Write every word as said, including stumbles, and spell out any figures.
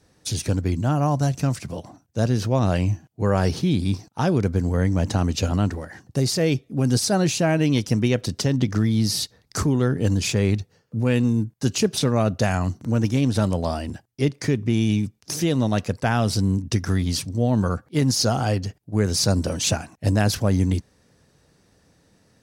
This is going to be not all that comfortable. That is why, were I he, I would have been wearing my Tommy John underwear. They say when the sun is shining, it can be up to ten degrees cooler in the shade. When the chips are on down, when the game's on the line, it could be feeling like a thousand degrees warmer inside where the sun don't shine. And that's why you need